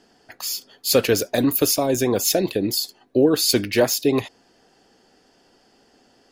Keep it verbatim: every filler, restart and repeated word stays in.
such as emphasizing a sentence or suggesting